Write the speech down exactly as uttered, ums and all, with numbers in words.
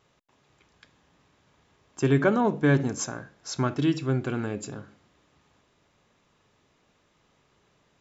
Телеканал «Пятница» смотреть в интернете.